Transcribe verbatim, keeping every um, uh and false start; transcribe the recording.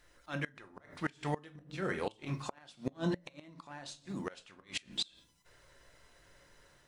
under direct restorative materials in Class one and Class two restorations.